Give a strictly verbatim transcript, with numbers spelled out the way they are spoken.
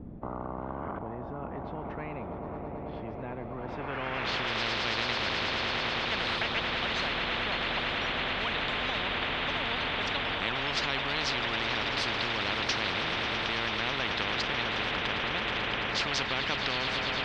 But it's, uh, it's all training. She's not aggressive at all, and she will never bite anybody. Animals hybrids usually have to do a lot of training. They are not like dogs, they have different temperament. She was a backup dog